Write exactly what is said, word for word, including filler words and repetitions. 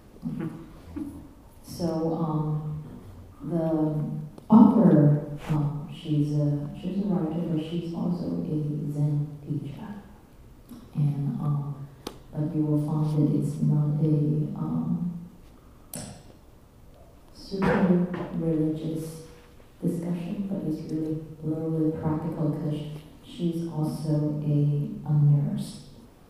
So um, the author, um, she's a she's a writer, but she's also a Zen teacher, and um, but you will find that it's not a um, super religious discussion, but it's really literally practical because she's also a, a nurse.